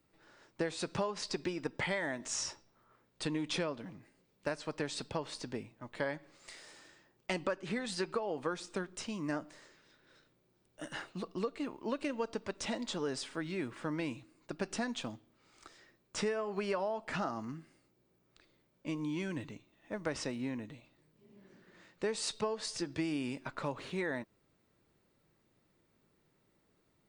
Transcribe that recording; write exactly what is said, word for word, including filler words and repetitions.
They're supposed to be the parents to new children. That's what they're supposed to be, okay? And but here's the goal, verse thirteen. Now, look at look at what the potential is for you, for me. The potential. Till we all come in unity. Everybody say unity. There's supposed to be a coherent